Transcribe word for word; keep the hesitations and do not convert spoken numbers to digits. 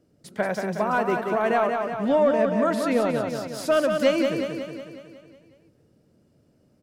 Passing by, they cried out, "Lord, have mercy on us, Son of David."